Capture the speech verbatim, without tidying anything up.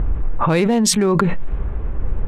Højvandslukke.